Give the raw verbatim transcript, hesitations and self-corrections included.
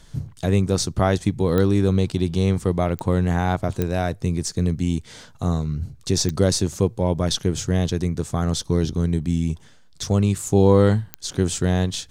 I think they'll surprise people early. They'll make it a game for about a quarter and a half. After that, I think it's going to be um, just aggressive football by Scripps Ranch. I think the final score is going to be twenty-four Scripps Ranch,